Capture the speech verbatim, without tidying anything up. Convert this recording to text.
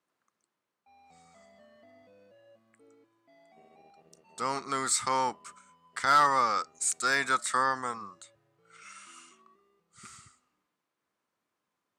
Don't lose hope. Kara, stay determined.